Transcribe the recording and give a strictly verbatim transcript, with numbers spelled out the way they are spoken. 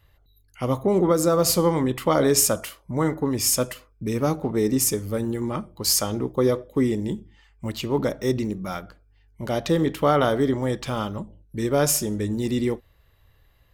Abakungubazi abasoba mu mitwalo esatu mu enkumi ssatu be baakuba eriiso evvannyuma ku ssanduuko ya Queen mu kibuga Edinburgh, ng'ate emitwalo abiri mu etaano be baasimba ennyiriri.